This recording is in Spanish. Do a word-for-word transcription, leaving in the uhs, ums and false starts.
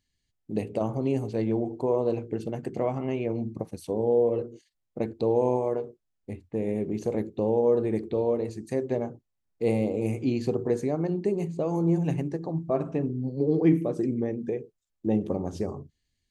de Estados Unidos. O sea, yo busco de las personas que trabajan ahí a un profesor, rector, este, vicerrector, directores, etcétera. Eh, y sorpresivamente en Estados Unidos la gente comparte muy fácilmente la información.